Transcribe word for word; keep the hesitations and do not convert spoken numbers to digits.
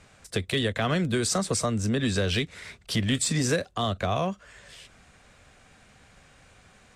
c'est qu'il y a quand même deux cent soixante-dix mille usagers qui l'utilisaient encore.